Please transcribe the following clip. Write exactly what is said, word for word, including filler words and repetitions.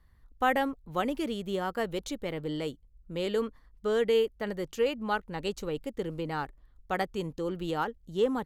படம் வணிக ரீதியாக வெற்றி பெறவில்லை, மேலும் பெர்டே தனது டிரேட்மார்க் நகைச்சுவைக்கு திரும்பினார். படத்தின் தோல்வியால் ஏமாற்றமடைந்தார்.